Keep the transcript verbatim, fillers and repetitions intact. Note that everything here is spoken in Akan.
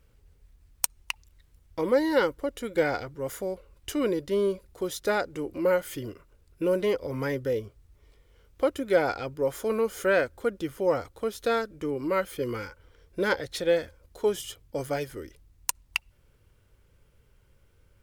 Ɔman a Portugal aborɔfo too ne din Costa do Marfim no ne ɔman bɛn? Portugal aborɔfo no frɛ Côte d'Ivoire Costa do Marfim a na ɛkyerɛ Coast of Ivory.